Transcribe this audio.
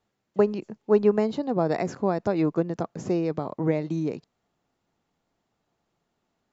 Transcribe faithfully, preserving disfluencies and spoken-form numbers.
when you when you mention about the exco I thought you were going to talk say about rally eh